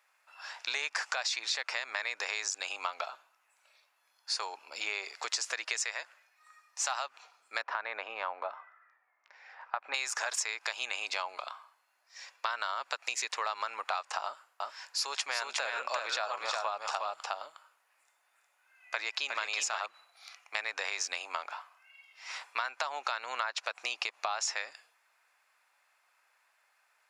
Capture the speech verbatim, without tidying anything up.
لیکھ کا شیرشک ہے میں نے دہیز نہیں مانگا. سو so, یہ کچھ اس طریقے سے ہے. صاحب میں تھانے نہیں آؤں گا، اپنے اس گھر سے کہیں نہیں جاؤں گا. مانا پتنی سے تھوڑا من مٹاو تھا، سوچ میں انتر اور وچاروں میں خواب تھا، پر یقین مانیے صاحب میں نے دہیز نہیں مانگا. مانتا ہوں قانون آج پتنی کے پاس ہے،